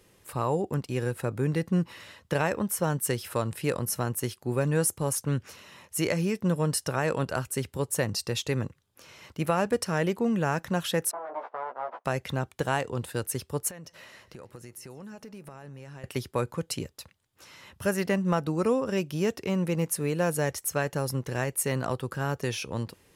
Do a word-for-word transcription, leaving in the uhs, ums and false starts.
V und ihre Verbündeten dreiundzwanzig von vierundzwanzig Gouverneursposten. Sie erhielten rund dreiundachtzig Prozent der Stimmen. Die Wahlbeteiligung lag nach Schätzungen bei knapp dreiundvierzig Prozent. Die Opposition hatte die Wahl mehrheitlich boykottiert. Präsident Maduro regiert in Venezuela seit zweitausenddreizehn autokratisch und